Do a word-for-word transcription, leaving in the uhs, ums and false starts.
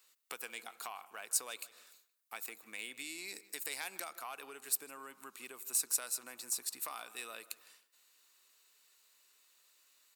but then they got caught, right? So like, I think maybe if they hadn't got caught, it would have just been a re- repeat of the success of nineteen sixty-five. They like,